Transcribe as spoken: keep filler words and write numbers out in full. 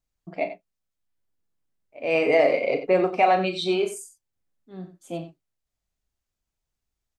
Ok. É, é, pelo que ela me diz, hum, sim.